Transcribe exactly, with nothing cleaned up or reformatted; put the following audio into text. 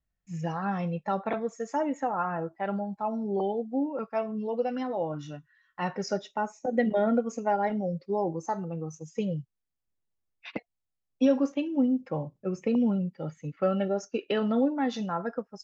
design e tal, para você, sabe, sei lá, ah, eu quero montar um logo, eu quero um logo da minha loja. Aí a pessoa te passa essa demanda, você vai lá e monta o logo, sabe, um negócio assim? E eu gostei muito, eu gostei muito, assim, foi um negócio que eu não imaginava que eu fosse